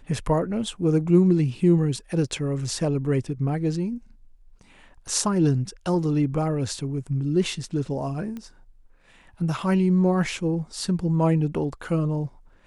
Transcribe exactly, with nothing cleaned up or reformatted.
His partners were the gloomily humorous editor of a celebrated magazine, a silent elderly barrister with malicious little eyes, and the highly martial, simple-minded old colonel